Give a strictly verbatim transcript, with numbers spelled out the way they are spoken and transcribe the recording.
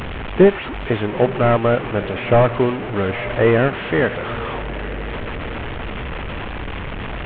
Dit is een opname met de Sargoon Rush E R veertig.